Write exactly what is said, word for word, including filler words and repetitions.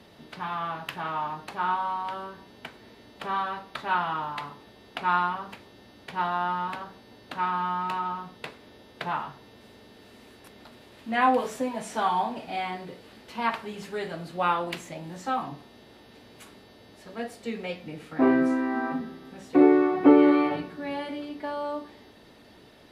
ta ta ta ta ta ta ta ta ta. Now we'll sing a song and tap these rhythms while we sing the song. So let's do Make New Friends. Let's do Make Ready Go.